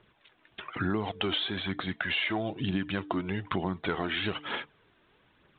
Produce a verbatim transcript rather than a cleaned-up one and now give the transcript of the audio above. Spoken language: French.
Lors de ses exécutions, il est bien connu pour interagir